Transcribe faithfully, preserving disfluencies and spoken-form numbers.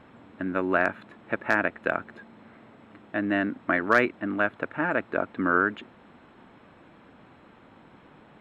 and the left hepatic duct. And then my right and left hepatic duct merge